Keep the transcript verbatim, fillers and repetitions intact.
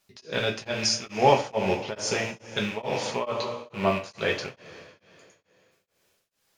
It attends the more formal blessing in Walford a month later.